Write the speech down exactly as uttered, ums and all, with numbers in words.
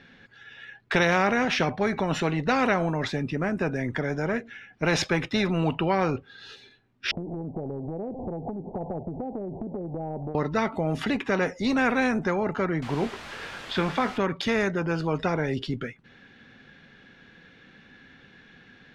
Crearea și apoi consolidarea unor sentimente de încredere, respectiv mutual și înțelegere, precum și capacitatea echipei de a aborda conflictele inerente oricărui grup, sunt factori cheie de dezvoltare a echipei.